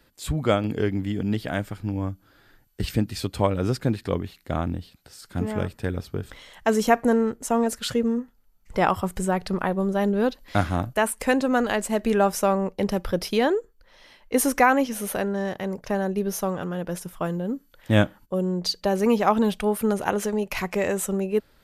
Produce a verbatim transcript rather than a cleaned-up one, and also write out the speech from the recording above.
Zugang irgendwie und nicht einfach nur, ich finde dich so toll. Also das könnte ich, glaube ich, gar nicht. Das kann ja. vielleicht Taylor Swift. Also ich habe einen Song jetzt geschrieben, der auch auf besagtem Album sein wird. Aha. Das könnte man als Happy Love Song interpretieren. Ist es gar nicht. Es ist eine, ein kleiner Liebessong an meine beste Freundin. Ja. Und da singe ich auch in den Strophen, dass alles irgendwie Kacke ist und mir geht